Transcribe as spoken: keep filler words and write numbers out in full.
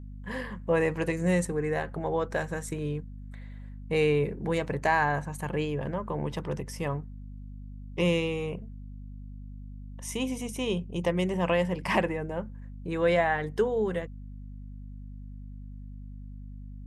o de protección de seguridad, como botas así eh, muy apretadas hasta arriba, ¿no? Con mucha protección. Eh, sí, sí, sí, sí. Y también desarrollas el cardio, ¿no? Y voy a altura.